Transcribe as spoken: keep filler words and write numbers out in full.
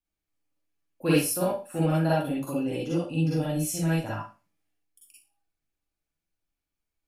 Questo fu mandato in collegio in giovanissima età.